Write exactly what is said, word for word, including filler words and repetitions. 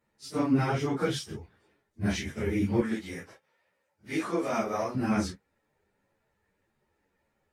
Z tom nášho krstu, našich prvých modlitieb, vychovával nás